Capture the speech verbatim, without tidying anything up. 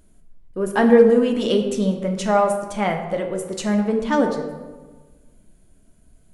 It was under Louis the eighteenth and Charles the tenth that it was the turn of intelligence.